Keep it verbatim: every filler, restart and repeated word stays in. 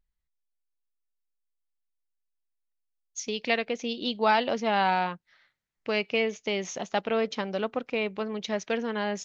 Sí, claro que sí. Igual, o sea, puede que estés hasta aprovechándolo porque pues muchas personas